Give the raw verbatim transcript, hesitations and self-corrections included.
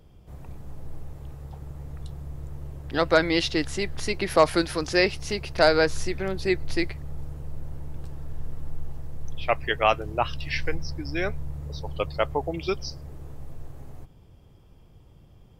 Ja, bei mir steht siebzig, ich fahre fünfundsechzig, teilweise siebenundsiebzig. Ich habe hier gerade einen Lachtischfenster gesehen, das auf der Treppe rumsitzt.